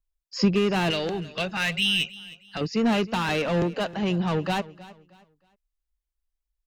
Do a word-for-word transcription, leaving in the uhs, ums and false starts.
司機大佬，唔該快啲，頭先喺大澳吉慶後街